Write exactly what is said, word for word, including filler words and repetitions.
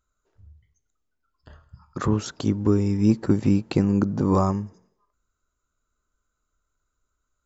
русский боевик викинг два